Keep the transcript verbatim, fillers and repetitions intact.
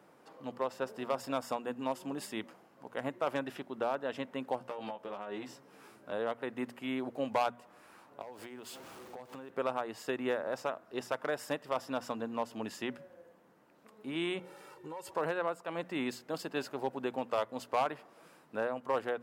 no processo de vacinação dentro do nosso município. Porque a gente está vendo a dificuldade, a gente tem que cortar o mal pela raiz. Eu acredito que o combate ao vírus, cortando ele pela raiz, seria essa, essa crescente vacinação dentro do nosso município. E o nosso projeto é basicamente isso. Tenho certeza que eu vou poder contar com os pares. É um projeto